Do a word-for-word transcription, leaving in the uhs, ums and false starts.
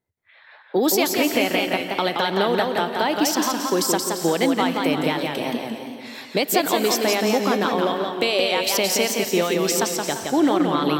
Uusia kriteereitä aletaan noudattaa kaikissa hakkuissa vuoden vaihteen jälkeen. Metsänomistajan mukanaolo P E F C-sertifioinnissa jatkuu normaaliin